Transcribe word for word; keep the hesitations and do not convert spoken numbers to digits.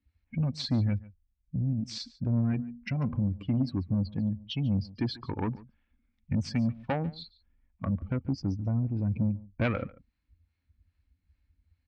I do not see her. Once, though I drum upon the keys with most ingenious discord, and sing false on purpose as loud as I can bellow.